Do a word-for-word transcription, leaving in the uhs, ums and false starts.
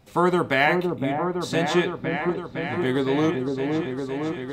Further back, further back, you cinch it, the bigger the loop,